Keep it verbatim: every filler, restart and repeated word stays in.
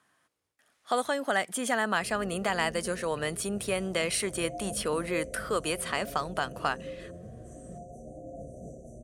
好的，欢迎回来。接下来马上为您带来的就是我们今天的世界地球日特别采访板块。